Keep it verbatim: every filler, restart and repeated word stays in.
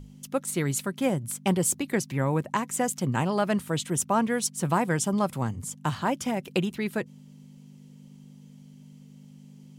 book series for kids, and a speakers bureau with access to nine eleven first responders, survivors, and loved ones. A high-tech eighty-three foot